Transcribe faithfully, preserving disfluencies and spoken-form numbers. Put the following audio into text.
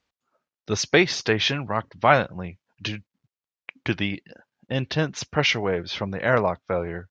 The space station rocked violently due to the intense pressure waves from the airlock failure.